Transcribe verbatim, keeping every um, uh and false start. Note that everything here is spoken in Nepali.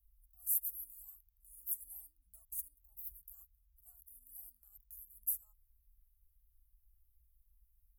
अस्ट्रेलिया, न्युजिल्यान्ड, दक्षिण अफ्रिका र इङ्ल्यान्डमा खेलिन्छ।